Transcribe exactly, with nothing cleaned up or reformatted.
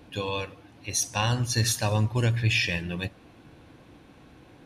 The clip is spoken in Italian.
Thor espanse e stava ancora crescendo.